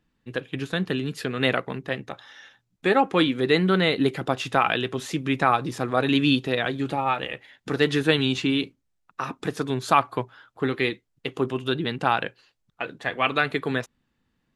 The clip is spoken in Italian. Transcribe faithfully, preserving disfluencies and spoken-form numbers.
Perché giustamente all'inizio non era contenta. Però poi vedendone le capacità e le possibilità di salvare le vite, aiutare, proteggere i suoi amici, ha apprezzato un sacco quello che è poi potuta diventare. Al- Cioè, guarda anche come